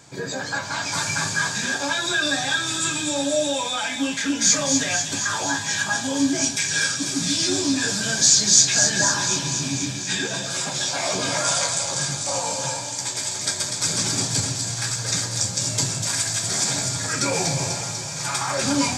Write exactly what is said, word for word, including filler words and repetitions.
I will end them all. I will control their power. I will make universes collide. No, I will